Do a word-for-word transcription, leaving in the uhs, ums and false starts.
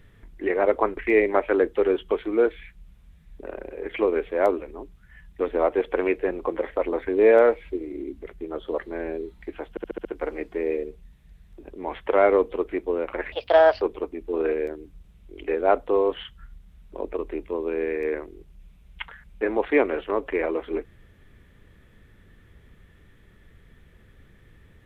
llegar a cuanta y más electores posibles eh, es lo deseable, ¿no? Los debates permiten contrastar las ideas y Bertín Osborne quizás te, te permite mostrar otro tipo de registros, otro tipo de, de datos, otro tipo de, de emociones, ¿no? Que a los